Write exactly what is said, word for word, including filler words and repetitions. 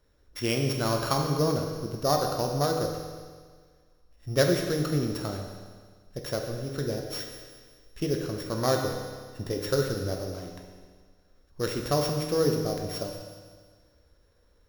Tian is now a common grown-up with a daughter called Margaret. And every spring cleaning time, except when he forgets, Peter comes for Margaret and takes her to the Neverland, where she tells him stories about himself.